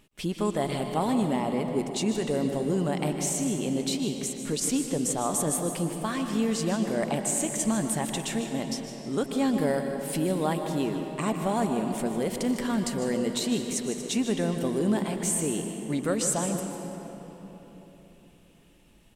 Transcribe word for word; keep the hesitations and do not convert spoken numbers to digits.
People that had volume added with Juvederm Voluma X C in the cheeks perceive themselves as looking five years younger at six months after treatment. Look younger, feel like you. Add volume for lift and contour in the cheeks with Juvederm Voluma X C. Reverse sign.